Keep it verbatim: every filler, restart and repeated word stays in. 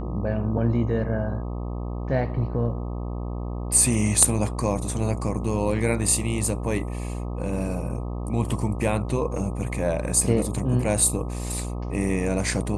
Beh, un buon leader tecnico. Sì, sono d'accordo, sono d'accordo. Il grande Sinisa poi eh, molto compianto eh, perché se n'è Sì, andato troppo mm, presto e ha lasciato